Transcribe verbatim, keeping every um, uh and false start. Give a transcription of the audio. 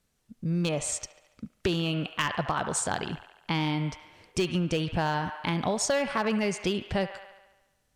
missed being at a Bible study and digging deeper, and also having those deeper